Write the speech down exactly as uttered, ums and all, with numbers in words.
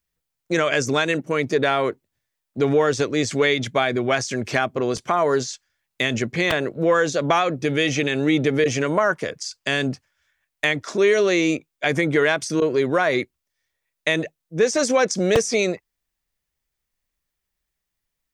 you know, as Lenin pointed out, the wars at least waged by the Western capitalist powers and Japan, wars about division and redivision of markets. And, and clearly, I think you're absolutely right. And this is what's missing